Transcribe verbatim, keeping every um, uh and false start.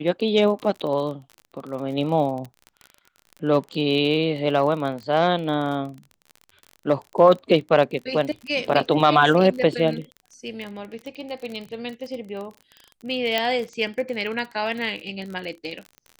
Yo aquí llevo para todo, por lo mínimo lo que es el agua de manzana, los cupcakes para que, bueno, Viste que, para tu viste mamá que los especiales. independen- sí, mi amor, viste que independientemente sirvió mi idea de siempre tener una cábana en el maletero.